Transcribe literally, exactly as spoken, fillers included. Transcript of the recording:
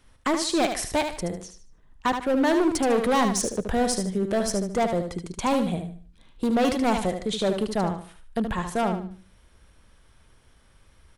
As she expected, after a momentary glance at the person who thus endeavoured to detain him, he made an effort to shake it off and pass on.